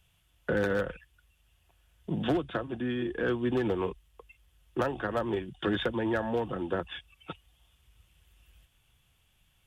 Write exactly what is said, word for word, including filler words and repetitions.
eh vote am di winning no nan kana me present more than that